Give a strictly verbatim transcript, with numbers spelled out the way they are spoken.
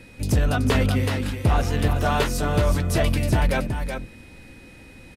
till I make it. Positive thoughts are overtaken. I got, I got